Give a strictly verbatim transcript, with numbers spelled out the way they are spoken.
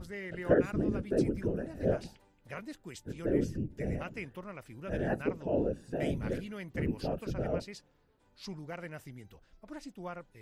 de Leonardo da Vinci, tío, una de las grandes cuestiones de debate en torno a la figura de Leonardo, me imagino entre vosotros además, es su lugar de nacimiento. Vamos a situar... Eh,